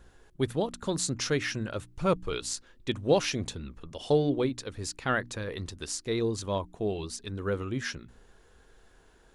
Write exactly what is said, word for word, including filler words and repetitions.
With what concentration of purpose did Washington put the whole weight of his character into the scales of our cause in the Revolution?